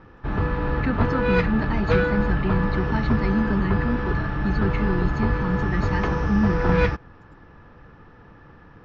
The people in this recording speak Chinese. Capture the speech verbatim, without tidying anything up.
这部作品中的爱情三角恋就发生在英格兰中部的一座只有一间房子的狭小公寓中。